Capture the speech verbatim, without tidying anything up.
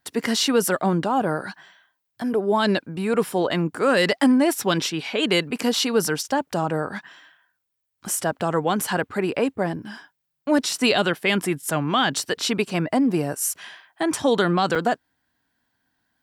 because she was their own daughter, and one beautiful and good, and this one she hated because she was her stepdaughter. The stepdaughter once had a pretty apron, which the other fancied so much that she became envious and told her mother that